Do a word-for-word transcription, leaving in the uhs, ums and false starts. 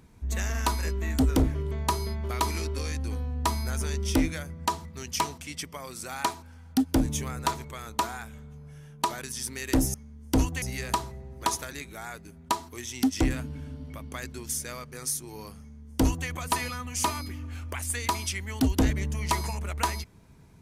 Jam é bisa. Bagulho doido. Nas antigas, não tinha um kit pra usar, não tinha uma nave pra andar. Vários desmereciam, mas tá ligado. Hoje em dia, papai do céu abençoou. Voltei, passei lá no shopping, passei vinte mil no débito de compra pra